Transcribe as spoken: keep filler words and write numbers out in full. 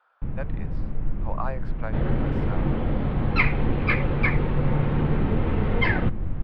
That is how I explain it to myself.